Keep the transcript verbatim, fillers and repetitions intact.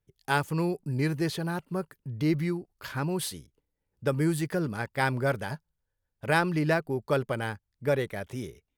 आफ्नो निर्देशनात्मक डेब्यू खामोशी, द म्युजिकलमा काम गर्दा राम लीलाको कल्पना गरेका थिए।